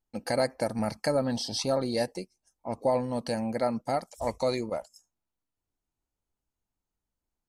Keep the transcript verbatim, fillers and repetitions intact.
caràcter marcadament social i ètic, el qual no té en gran part el codi obert.